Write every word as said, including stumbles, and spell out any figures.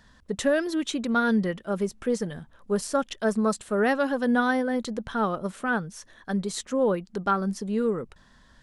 The terms which he demanded of his prisoner were such as must forever have annihilated the power of France and destroyed the balance of Europe.